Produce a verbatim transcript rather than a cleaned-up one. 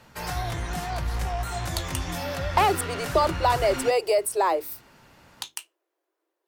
Earth be the third planet wey get life.